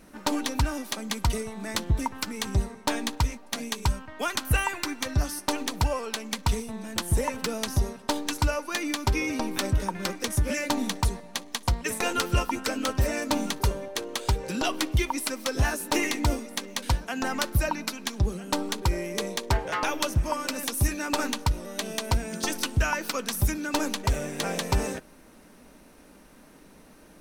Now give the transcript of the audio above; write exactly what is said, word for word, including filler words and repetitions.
Good enough and you came and picked me up and picked me up. One time we were lost in the world and you came and saved us all. This love where you give, I cannot explain it to. This kind of love you cannot tell me to. The love you give is everlasting, oh. And I'ma tell it to the world, eh, that I was born as a cinnamon, eh, just to die for the cinnamon, eh.